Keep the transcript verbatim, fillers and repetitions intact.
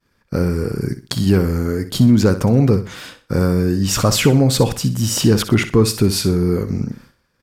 euh, qui, euh, qui nous attendent. Euh, il sera sûrement sorti d'ici à ce que je poste ce,